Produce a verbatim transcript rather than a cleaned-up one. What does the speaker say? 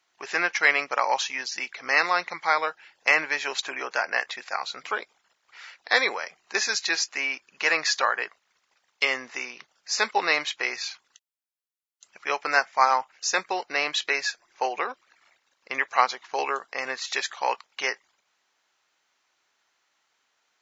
within the training, but I'll also use the command line compiler and Visual Studio dot net two thousand three. Anyway, this is just the getting started in the simple namespace. If we open that file, simple namespace folder in your project folder, and it's just called Get.